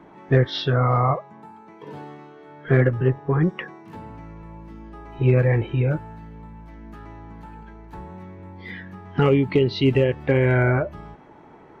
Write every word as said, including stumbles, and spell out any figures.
let's uh, add a breakpoint here and here. Now you can see that uh,